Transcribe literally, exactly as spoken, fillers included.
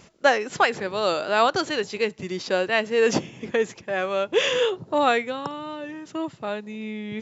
like Smart is clever like I wanted to say the chicken is delicious then I say the chicken is clever oh my god it's so funny